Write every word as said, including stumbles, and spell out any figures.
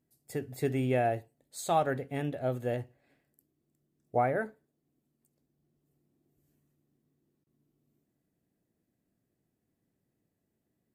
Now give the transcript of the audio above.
to, to the uh, soldered end of the wire.